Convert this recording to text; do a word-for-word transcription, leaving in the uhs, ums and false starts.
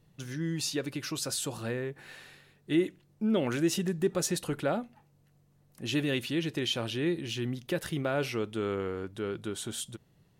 vu, s'il y avait quelque chose, ça se saurait. Et non, j'ai décidé de dépasser ce truc-là. J'ai vérifié, j'ai téléchargé, j'ai mis quatre images de, de, de, ce, de,